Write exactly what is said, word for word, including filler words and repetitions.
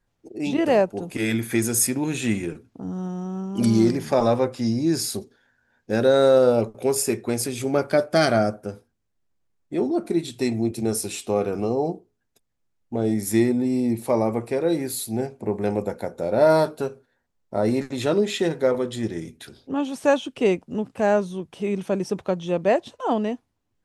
Então, Direto. porque ele fez a cirurgia. E ele Ah, falava que isso era consequência de uma catarata. Eu não acreditei muito nessa história, não, mas ele falava que era isso, né? Problema da catarata. Aí ele já não enxergava direito. mas você acha o quê? No caso que ele faleceu por causa de diabetes? Não, né?